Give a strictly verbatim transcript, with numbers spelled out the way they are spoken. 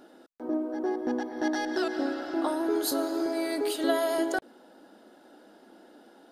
Omzum yükle